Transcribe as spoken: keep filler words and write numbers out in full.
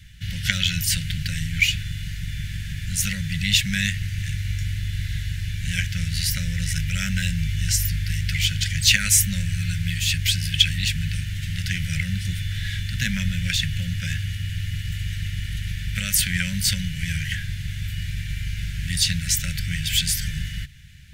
Pokażę, co tutaj już zrobiliśmy, jak to zostało rozebrane. Jest tutaj troszeczkę ciasno, ale my już się przyzwyczailiśmy do, do tych warunków. Tutaj mamy właśnie pompę pracującą, bo jak wiecie, na statku jest wszystko